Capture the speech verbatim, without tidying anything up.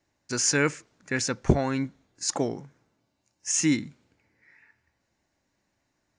the serve, there's a point score. C.